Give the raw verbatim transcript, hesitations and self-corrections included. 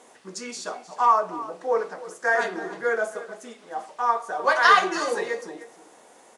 My G-Shock, my R D, my Polo Top, my Sky Blue, the girl that's up my teeth me, I have to ask her, what I do? Say you too.